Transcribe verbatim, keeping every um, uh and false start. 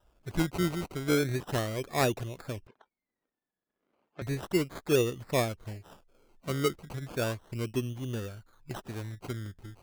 If he chooses to ruin his child, I cannot help it. As he stood still at the fireplace, and looked at himself in a dingy mirror, whispered in the chimney-piece.